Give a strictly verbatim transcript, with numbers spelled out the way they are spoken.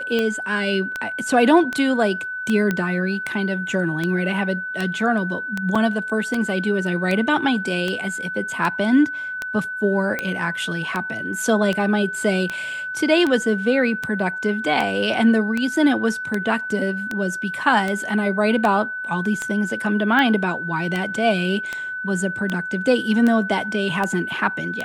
is I, I so I don't do like Dear Diary kind of journaling, right? I have a, a journal, but one of the first things I do is I write about my day as if it's happened before it actually happens. So like I might say, today was a very productive day. And the reason it was productive was because, and I write about all these things that come to mind about why that day was a productive day, even though that day hasn't happened yet.